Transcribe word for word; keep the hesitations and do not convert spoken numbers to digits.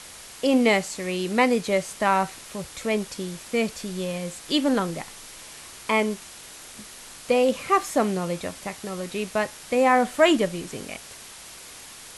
in nursery, manager staff for twenty, thirty years, even longer. And they have some knowledge of technology, but they are afraid of using it.